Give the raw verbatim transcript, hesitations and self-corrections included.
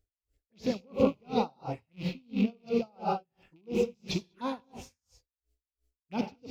Understand, we're from God, and He knows God listens to us, not to the